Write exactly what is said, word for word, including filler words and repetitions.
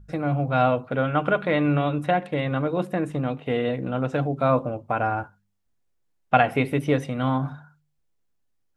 Si no he jugado, pero no creo que no sea que no me gusten, sino que no los he jugado como para, para decir si sí o si no.